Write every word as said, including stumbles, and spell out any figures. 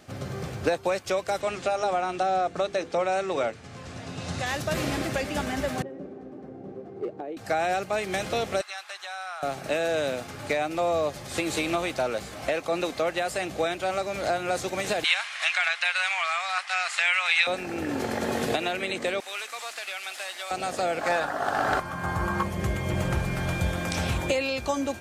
Después choca contra la baranda protectora del lugar. Cae al pavimento y prácticamente muere. Ahí cae al pavimento y prácticamente ya eh, quedando sin signos vitales. El conductor ya se encuentra en la, en la subcomisaría en carácter demorado hasta ser oído en, en el Ministerio Público. Posteriormente ellos van a saber que... El conductor